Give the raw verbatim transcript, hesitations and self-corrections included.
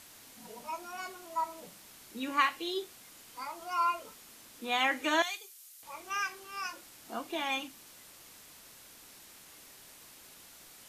You happy? Yeah, good? Okay.